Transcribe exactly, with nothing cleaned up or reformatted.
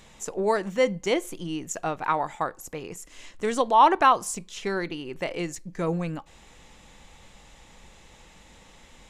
or the dis-ease of our heart space. There's a lot about security that is going on.